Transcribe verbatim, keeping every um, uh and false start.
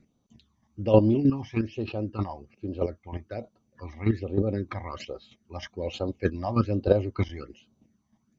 Del mil nou-cents seixanta-nou fins a l'actualitat, els Reis arriben en carrosses, les quals s'han fet noves en tres ocasions.